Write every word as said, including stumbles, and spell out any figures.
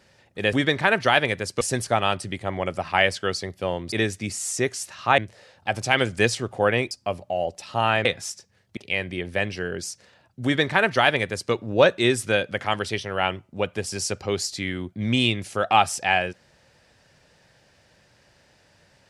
It is, we've been kind of driving at this, but since gone on to become one of the highest grossing films. It is the sixth high at the time of this recording of all time. And the Avengers. We've been kind of driving at this, but what is the, the conversation around what this is supposed to mean for us as